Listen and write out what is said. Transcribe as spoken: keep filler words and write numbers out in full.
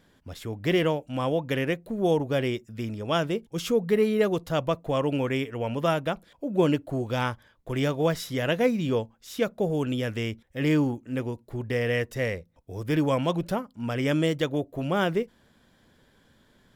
Macũngĩrĩro ma wongerereku wa ũrugarĩ thĩinĩ wa thĩ ũcũngĩrĩire gũtamba kwa rũng'ũrĩ rwa mũthanga, ũguo nĩ kuuga kũrĩa gwaciaraga irio cia kũhũnia thĩ rĩu nĩ gũkunderete. Ũhũthĩri wa maguta marĩa menjagwo kuma thĩ